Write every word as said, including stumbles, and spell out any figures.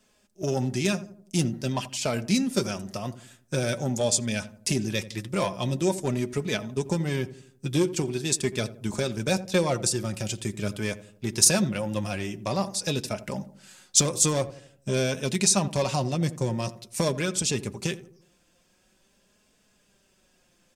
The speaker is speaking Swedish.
Och om det inte matchar din förväntan eh, om vad som är tillräckligt bra, ja, men då får ni ju problem. Då kommer ju, du troligtvis tycka att du själv är bättre och arbetsgivaren kanske tycker att du är lite sämre om de här är i balans, eller tvärtom. Så, så eh, jag tycker samtal handlar mycket om att förbereda sig och kika på okej,